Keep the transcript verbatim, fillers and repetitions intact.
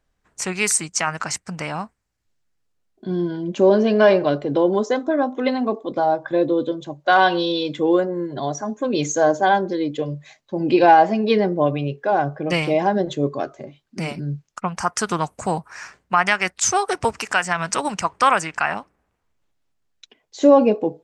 즐길 수 있지 않을까 싶은데요. 음, 좋은 생각인 것 같아. 너무 샘플만 뿌리는 것보다 그래도 좀 적당히 좋은 어, 상품이 있어야 사람들이 좀 동기가 생기는 법이니까 그렇게 네, 하면 좋을 것 같아. 음, 네. 음. 그럼 다트도 넣고, 만약에 추억을 뽑기까지 하면 조금 격떨어질까요? 추억의